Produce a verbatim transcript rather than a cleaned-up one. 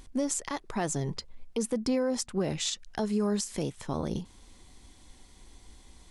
This, at present, is the dearest wish of yours faithfully.